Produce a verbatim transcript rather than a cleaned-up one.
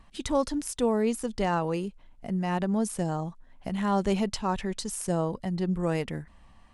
He told him stories of Dowie and Mademoiselle, and how they had taught her to sew and embroider.